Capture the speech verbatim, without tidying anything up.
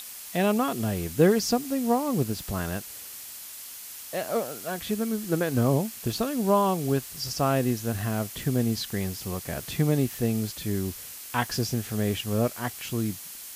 And I'm not naive. There is something wrong with this planet. Uh, actually, let me, let me... No, there's something wrong with societies that have too many screens to look at, too many things to access information without actually